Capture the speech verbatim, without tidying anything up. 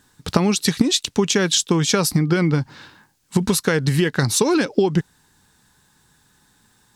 Потому что технически получается, что сейчас Nintendo выпускает две консоли, обе